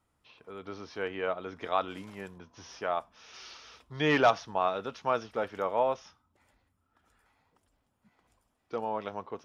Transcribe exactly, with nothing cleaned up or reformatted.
Also das ist ja hier alles gerade Linien. Das ist ja... Nee, lass mal. Das schmeiße ich gleich wieder raus. Dann machen wir gleich mal kurz